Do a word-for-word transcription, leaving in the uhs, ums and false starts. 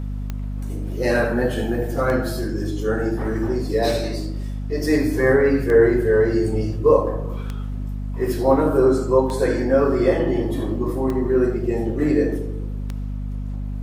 And I've mentioned many times through this journey through Ecclesiastes, it's a very, very, very unique book. It's one of those books that you know the ending to before you really begin to read it.